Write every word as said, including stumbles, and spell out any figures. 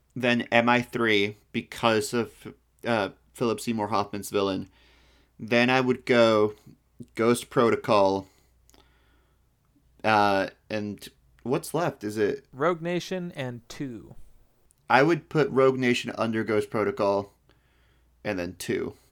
then M I three because of uh, Philip Seymour Hoffman's villain. Then I would go Ghost Protocol. Uh, and what's left? Is it Rogue Nation and two? I would put Rogue Nation under Ghost Protocol, and then two.